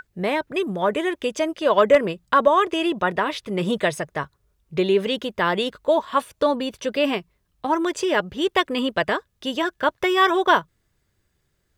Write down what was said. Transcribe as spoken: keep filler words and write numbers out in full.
मैं अपने modular kitchen के ऑर्डर में अब और देरी बर्दाश्त नहीं कर सकता। डिलीवरी की तारीख को हफ्तों बीत चुके हैं और मुझे अभी तक नहीं पता कि यह कब तैयार होगा।